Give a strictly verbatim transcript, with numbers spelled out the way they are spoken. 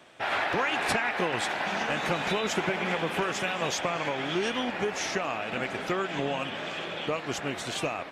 Great tackles and come close to picking up a first down. They'll spot him a little bit shy to make it third and one. Douglas makes the stop.